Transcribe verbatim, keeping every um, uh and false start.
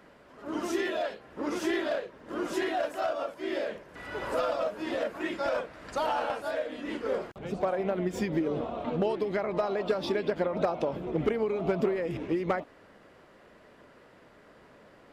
Rušile, rušile, rušile să vă fie, să vă fie frică, țara să ridică. Se pare inadmisibil modul în care au dat legea și legea care au dat-o. În primul rând pentru ei. E mai